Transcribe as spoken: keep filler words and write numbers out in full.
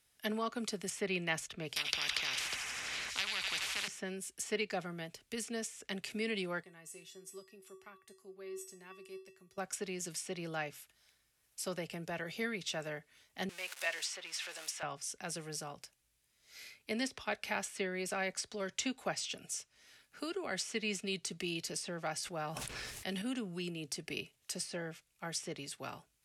and welcome to the City Nest Making Podcast. I work with citizens, city government, business, and community organizations looking for practical ways to navigate the complexities of city life so they can better hear each other and make better cities for themselves as a result. In this podcast series, I explore two questions. Who do our cities need to be to serve us well, and who do we need to be to serve our cities well?